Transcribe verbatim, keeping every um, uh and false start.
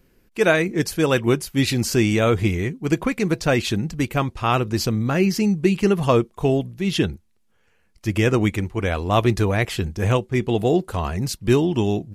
G'day, it's Phil Edwards, Vision C E O here, with a quick invitation to become part of this amazing beacon of hope called Vision. Together we can put our love into action to help people of all kinds build or